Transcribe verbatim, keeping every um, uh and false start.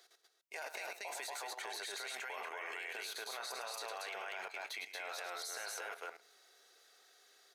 Yeah, I think, I think office culture is a strange one, really, because when I started I T back in two thousand seven,